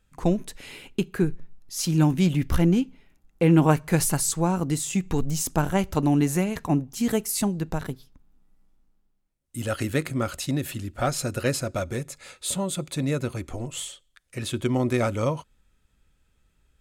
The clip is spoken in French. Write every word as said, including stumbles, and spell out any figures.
compte, et que, si l'envie lui prenait, elle n'aura qu'à s'asseoir dessus pour disparaître dans les airs en direction de Paris. Il arrivait que Martine et Philippa s'adressent à Babette sans obtenir de réponse. Elle se demandait alors